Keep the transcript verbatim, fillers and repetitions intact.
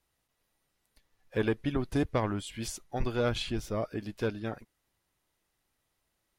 Elle est pilotée par le Suisse Andrea Chiesa et l'Italien